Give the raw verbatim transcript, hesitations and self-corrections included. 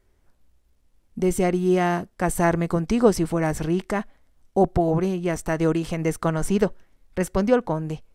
Desearía casarme contigo si fueras rica o pobre y hasta de origen desconocido, respondió el conde.